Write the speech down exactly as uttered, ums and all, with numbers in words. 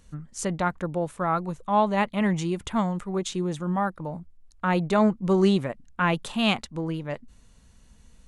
said Doctor Bullfrog with all that energy of tone for which he was remarkable. "I don't believe it. I can't believe it."